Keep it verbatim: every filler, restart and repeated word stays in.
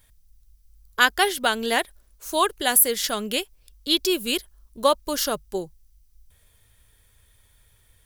আকাশ বাংলার ফোর প্লাসের সঙ্গে ইটিভির গপ্পসপ্প